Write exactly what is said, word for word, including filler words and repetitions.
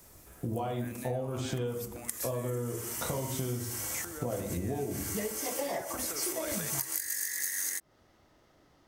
white ownership, other coaches, like, whoa.